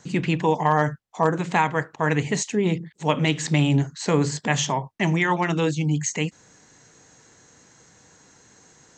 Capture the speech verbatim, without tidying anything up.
Q people are part of the fabric, part of the history of what makes Maine so special. And we are one of those unique states.